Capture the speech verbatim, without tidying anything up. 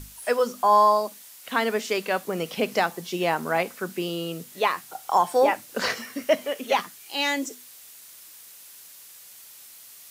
It was all kind of a shakeup when they kicked out the G M, right? For being yeah. awful. Yep. yeah. And